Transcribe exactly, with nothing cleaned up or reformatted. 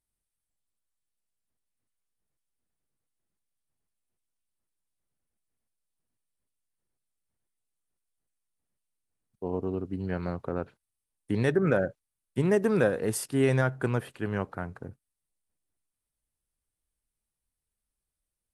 Doğrudur, bilmiyorum ben o kadar. Dinledim de. Dinledim de eski yeni hakkında fikrim yok kanka.